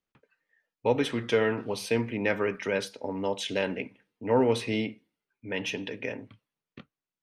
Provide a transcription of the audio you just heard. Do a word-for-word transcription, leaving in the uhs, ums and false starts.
Bobby's return was simply never addressed on Knots Landing, nor was he mentioned again.